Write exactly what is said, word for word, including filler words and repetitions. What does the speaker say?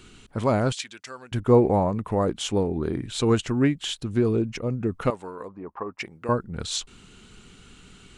At last he determined to go on quite slowly, so as to reach the village under cover of the approaching darkness.